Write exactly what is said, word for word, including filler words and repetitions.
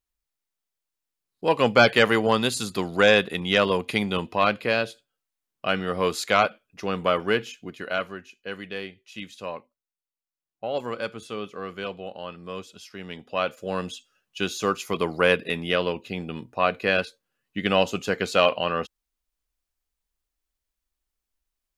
Welcome back, everyone. This is the Red and Yellow Kingdom podcast. I'm your host, Scott, joined by Rich with your average, everyday Chiefs talk. All of our episodes are available on most streaming platforms. Just search for the Red and Yellow Kingdom podcast. You can also check us out on our